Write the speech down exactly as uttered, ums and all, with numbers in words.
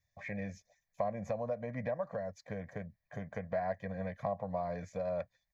option is finding someone that maybe Democrats could could could could back in, in a compromise uh,